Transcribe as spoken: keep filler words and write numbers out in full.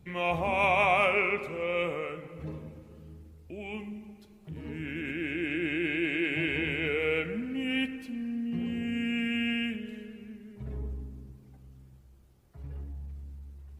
halten und er mit mir.